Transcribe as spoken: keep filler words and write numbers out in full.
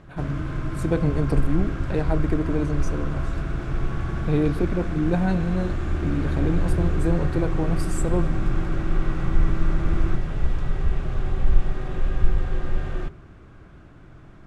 حد سيبك من انترفيو، اي حد كده كده لازم يسأل نفسه. هي الفكرة كلها ان انا اللي خلاني اصلا زي ما قلت لك هو نفس السبب